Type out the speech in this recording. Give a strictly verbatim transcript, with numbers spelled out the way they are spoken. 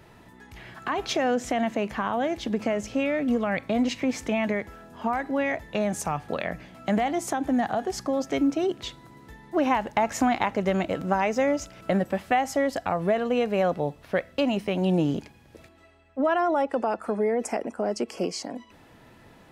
I chose Santa Fe College because here you learn industry standard hardware and software, and that is something that other schools didn't teach. We have excellent academic advisors, and the professors are readily available for anything you need. What I like about career technical education